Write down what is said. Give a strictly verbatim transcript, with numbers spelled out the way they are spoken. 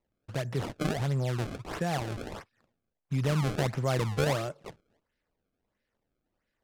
that despite having all this success, you then decide to write a book